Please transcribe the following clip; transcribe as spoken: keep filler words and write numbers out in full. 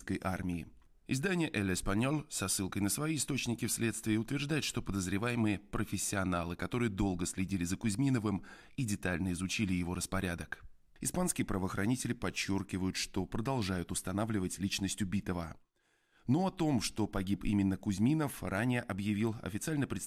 армии. Издание «Эль Эспаньол» со ссылкой на свои источники в следствии утверждает, что подозреваемые – профессионалы, которые долго следили за Кузьминовым и детально изучили его распорядок. Испанские правоохранители подчеркивают, что продолжают устанавливать личность убитого. Но о том, что погиб именно Кузьминов, ранее объявил официальный представитель